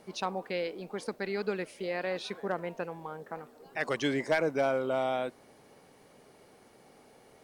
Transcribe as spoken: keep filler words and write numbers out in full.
Diciamo che in questo periodo le fiere sicuramente non mancano. Ecco, a giudicare dal